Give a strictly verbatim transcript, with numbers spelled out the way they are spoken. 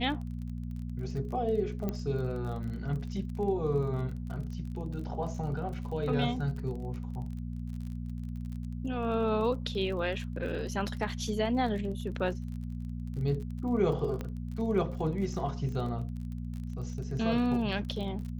Rien? Je sais pas, je pense euh, un petit pot euh, un petit pot de trois cents grammes, je crois, il est à cinq euros, je crois. Euh, ok, ouais, je- euh, c'est un truc artisanal, je suppose. Mais tous leurs euh, tous leurs produits ils sont artisanaux. Ça, c'est c'est ça le Hmm, problème. ok.